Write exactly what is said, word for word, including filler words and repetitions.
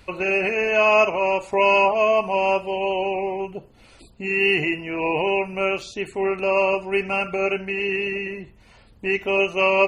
They are from of old. In your merciful love remember me, because of